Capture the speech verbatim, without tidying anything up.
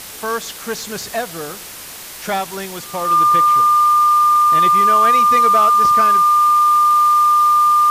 first Christmas ever, traveling was part of the picture. And if you know anything about this kind of